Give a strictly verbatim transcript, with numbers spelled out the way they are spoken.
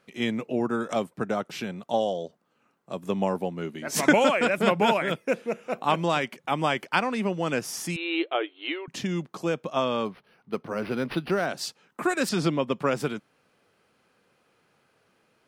in order of production all of the Marvel movies. That's my boy. That's my boy. I'm like, I'm like, I don't even want to see a YouTube clip of the president's address, criticism of the president.